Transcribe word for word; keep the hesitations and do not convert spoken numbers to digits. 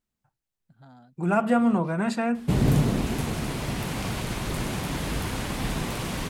हाँ तो गुलाब जामुन होगा ना शायद।